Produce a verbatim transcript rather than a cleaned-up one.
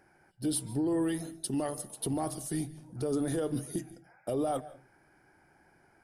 This blurry tomography doesn't help me a lot.